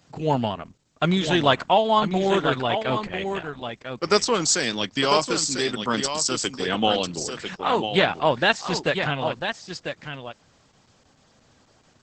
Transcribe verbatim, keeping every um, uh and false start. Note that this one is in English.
lukewarm on them. I'm usually yeah. like all on I'm board or like, like okay. Board or like, okay. But that's what I'm saying. Like The but Office and David like, Byrne specifically, I'm all on board. Oh, yeah. Oh, that's just oh, that yeah. kind of oh, like... That's just that kind of like...